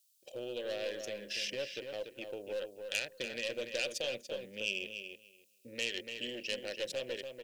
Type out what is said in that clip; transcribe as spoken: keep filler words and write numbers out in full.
polarizing shift of how people were acting. And that song, for me, made a huge impact. I saw it made a